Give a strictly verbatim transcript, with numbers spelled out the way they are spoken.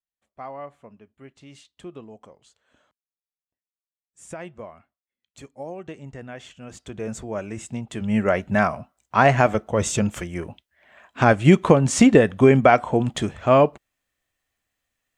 power from the British to the locals. Sidebar: to all the international students who are listening to me right now, I have a question for you. Have you considered going back home to help